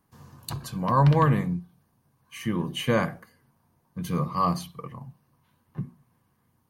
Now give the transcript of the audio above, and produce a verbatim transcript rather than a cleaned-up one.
Tomorrow morning she will check into the hospital.